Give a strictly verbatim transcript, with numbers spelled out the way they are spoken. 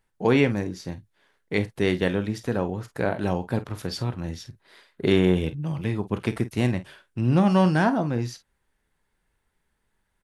Oye, me dice, este, ya le oliste la boca, la boca al profesor, me dice. Eh, no, le digo, ¿por qué? ¿Qué tiene? No, no, nada, me dice.